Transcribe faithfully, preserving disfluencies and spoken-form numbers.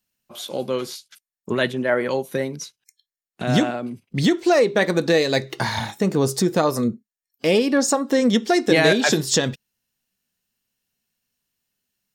all those legendary old things. Um, you, you played back in the day, like, I think it was two thousand eight or something. You played the yeah, Nations I, Championship.